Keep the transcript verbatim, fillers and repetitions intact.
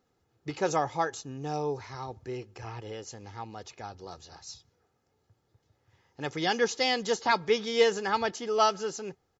Because our hearts know how big God is and how much God loves us. And if we understand just how big He is and how much He loves us and